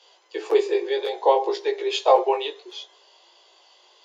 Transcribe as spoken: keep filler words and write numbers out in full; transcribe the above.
que foi servido em copos de cristal bonitos.